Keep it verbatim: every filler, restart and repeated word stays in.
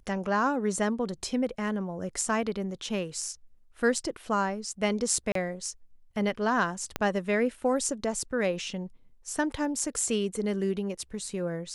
Danglars resembled a timid animal excited in the chase. First it flies, then despairs, and at last, by the very force of desperation, sometimes succeeds in eluding its pursuers.